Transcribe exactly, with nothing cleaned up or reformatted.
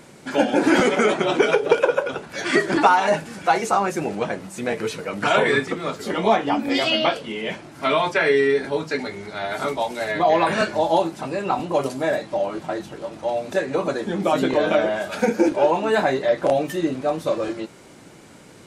但係但係呢三位小妹妹係唔知咩叫徐錦江。係咯，其實你知邊個徐錦江係人嚟㗎，係乜嘢？係咯，即係好證明誒香港嘅。唔係我諗咧，我我曾經諗過用咩嚟代替徐錦江，即係如果佢哋唔知嘅，我諗嗰啲係誒鋼之煉金術裏面。